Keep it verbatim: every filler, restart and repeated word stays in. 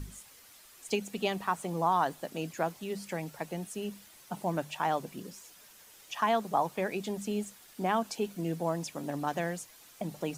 States began passing laws that made drug use during pregnancy a form of child abuse. Child welfare agencies now take newborns from their mothers and place